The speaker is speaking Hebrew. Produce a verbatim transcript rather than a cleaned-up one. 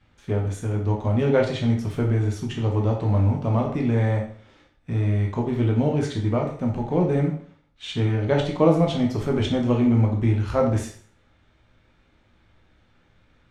צפייה בסרט דוקו. אני הרגשתי שאני צופה באיזה סוג של עבודת אומנות. אמרתי לקובי ולמוריס, כשדיברתי איתם פה קודם, שהרגשתי כל הזמן שאני צופה בשני דברים במקביל. אחד בס...